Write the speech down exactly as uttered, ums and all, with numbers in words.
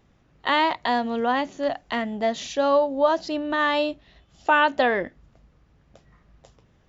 I am lost and so was my father.